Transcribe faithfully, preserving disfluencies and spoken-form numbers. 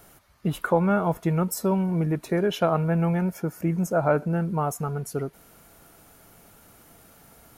Ich komme auf die Nutzung militärischer Anwendungen für friedenserhaltende Maßnahmen zurück.